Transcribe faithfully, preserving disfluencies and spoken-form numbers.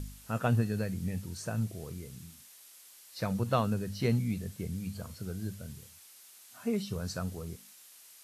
他干脆就在里面读《三国演义》，想不到那个监狱的典狱长是个日本人，他也喜欢《三国演义》。